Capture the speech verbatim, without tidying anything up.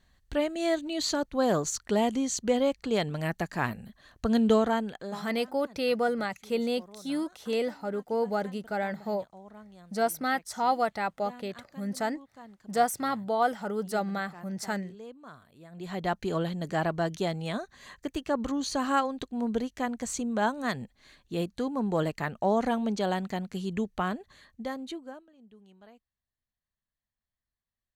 Premier New South Wales Gladys Berejiklian mengatakan pengendoran भनेको टेबलमा खेल्ने क्यू खेलहरूको वर्गीकरण हो जसमा छवटा पकेट हुन्छन् जसमा बलहरू जम्मा हुन्छन् yang dihadapi oleh negara bagiannya ketika berusaha untuk memberikan keseimbangan yaitu membolehkan orang menjalankan kehidupan dan juga melindungi mereka